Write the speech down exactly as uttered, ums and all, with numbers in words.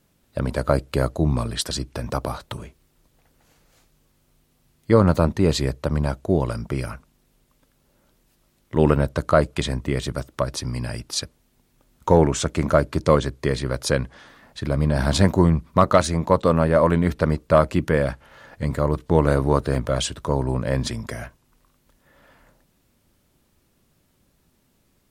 ja mitä kaikkea kummallista sitten tapahtui. Joonatan tiesi, että minä kuolen pian. Luulen, että kaikki sen tiesivät paitsi minä itse. Koulussakin kaikki toiset tiesivät sen, sillä minähän sen kuin makasin kotona ja olin yhtä mittaa kipeä, enkä ollut puoleen vuoteen päässyt kouluun ensinkään.